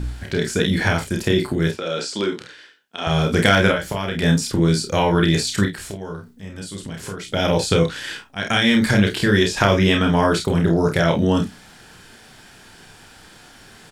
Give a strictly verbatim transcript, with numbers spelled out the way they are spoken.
tactics that you have to take with a sloop. Uh, the guy that I fought against was already a streak four, and this was my first battle. So I, I am kind of curious how the M M R is going to work out. One,